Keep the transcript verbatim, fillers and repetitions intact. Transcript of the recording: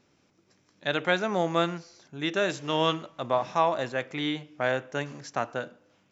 at the present moment little is known about how exactly rioting started